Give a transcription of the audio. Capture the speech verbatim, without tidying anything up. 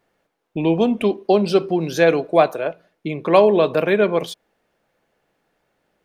L'Ubuntu onze punt zero quatre inclou la darrera versió